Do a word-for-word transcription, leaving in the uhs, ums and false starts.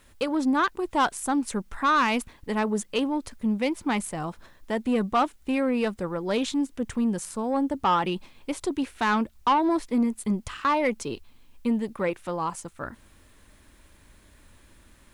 It was not without some surprise that I was able to convince myself that the above theory of the relations between the soul and the body is to be found almost in its entirety in the great philosopher.